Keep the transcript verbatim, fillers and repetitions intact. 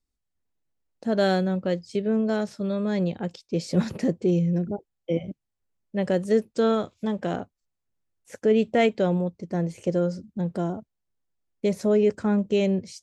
ただ、なんか自分がその前に飽きてしまったっていうのがあって、なんかずっと、なんか作りたいとは思ってたんですけど、なんか、で、そういう関係し